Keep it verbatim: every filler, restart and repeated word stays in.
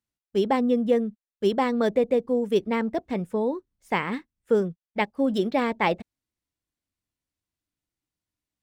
Ủy ban Nhân dân, Ủy ban em tê tê quy Việt Nam cấp thành phố, xã, phường, đặc khu diễn ra tại